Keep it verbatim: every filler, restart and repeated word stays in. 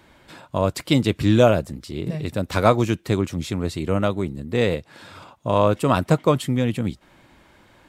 어, 특히 이제 빌라라든지 네. 일단 다가구 주택을 중심으로 해서 일어나고 있는데 어, 좀 안타까운 측면이 좀 있.